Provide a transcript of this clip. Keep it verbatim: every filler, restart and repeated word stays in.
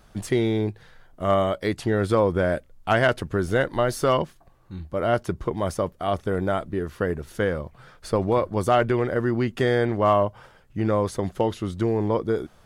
seventeen, uh, eighteen years old, that I have to present myself, mm. but I have to put myself out there and not be afraid to fail. So what was I doing every weekend while, you know, some folks was doing lo- the